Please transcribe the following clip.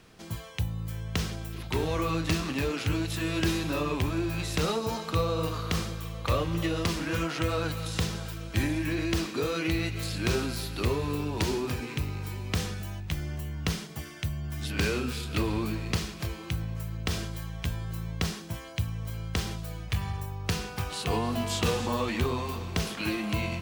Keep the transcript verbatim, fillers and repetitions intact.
В городе мне жители на выселках, камнем лежать или гореть звездой, звездой. Солнце мое, взгляни.